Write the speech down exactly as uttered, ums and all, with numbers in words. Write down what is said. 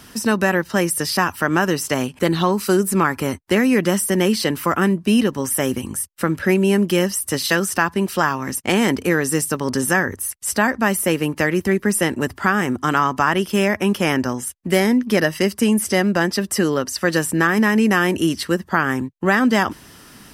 There's no better place to shop for Mother's Day than Whole Foods Market. They're your destination for unbeatable savings. From premium gifts to show-stopping flowers and irresistible desserts. Start by saving thirty-three percent with Prime on all body care and candles. Then get a fifteen stem bunch of tulips for just nine ninety-nine each with Prime. Round out